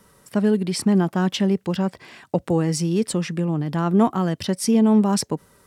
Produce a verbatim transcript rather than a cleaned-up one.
stavil, když jsme natáčeli pořad o poezii, což bylo nedávno, ale přeci jenom vás